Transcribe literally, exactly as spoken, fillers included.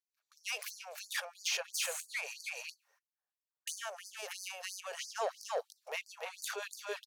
Maybe maybe could could